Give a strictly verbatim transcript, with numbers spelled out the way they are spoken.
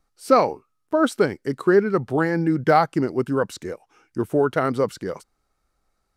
So first thing, it created a brand new document with your upscale, your four times upscale.